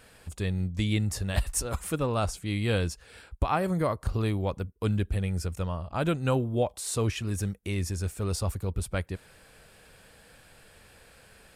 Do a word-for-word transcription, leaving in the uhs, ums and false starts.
in the internet for the last few years, but I haven't got a clue what the underpinnings of them are. I don't know what socialism is as a philosophical perspective.